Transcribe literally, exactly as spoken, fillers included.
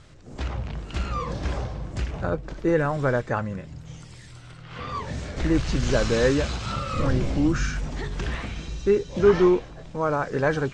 Hop, et là on va la terminer. Les petites abeilles, on les couche. Et dodo. Voilà, et là je récupère